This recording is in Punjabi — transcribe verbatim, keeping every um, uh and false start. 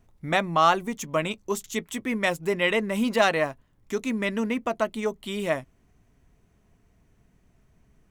ਮੈਂ ਮਾਲ ਵਿੱਚ ਬਣੀ ਉਸ ਚਿਪਚਿਪੀ ਮੈੱਸ ਦੇ ਨੇੜੇ ਨਹੀਂ ਜਾ ਰਿਹਾ ਕਿਉਂਕਿ ਮੈਨੂੰ ਨਹੀਂ ਪਤਾ ਕਿ ਉਹ ਕੀ ਹੈ।